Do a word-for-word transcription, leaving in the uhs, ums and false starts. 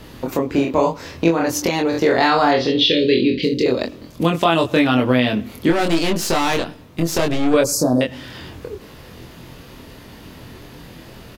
from people. You want to stand with your allies and show that you can do it. One final thing on Iran. You're on the inside, inside the U S Senate.